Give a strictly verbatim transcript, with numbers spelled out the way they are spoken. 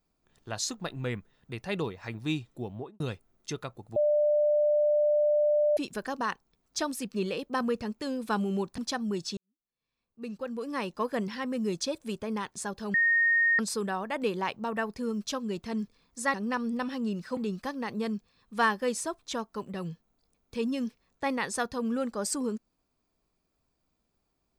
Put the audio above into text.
là sức mạnh mềm để thay đổi hành vi của mỗi người trước các cuộc vụ. Quý vị và các bạn, trong dịp nghỉ lễ ba mươi tháng tư và mùng một tháng chạp mười chín, bình quân mỗi ngày có gần hai mươi người chết vì tai nạn giao thông. Con số đó đã để lại bao đau thương cho người thân, ra tháng năm năm hai nghìn không trăm đình các nạn nhân và gây sốc cho cộng đồng. Thế nhưng, tai nạn giao thông luôn có xu hướng